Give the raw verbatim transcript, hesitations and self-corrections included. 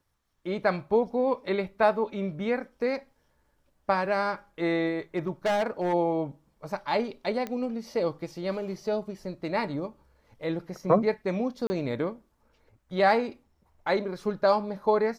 Y tampoco el Estado invierte para eh, educar o... O sea, hay, hay algunos liceos que se llaman liceos bicentenarios en los que se ¿Ah? invierte mucho dinero y hay, hay resultados mejores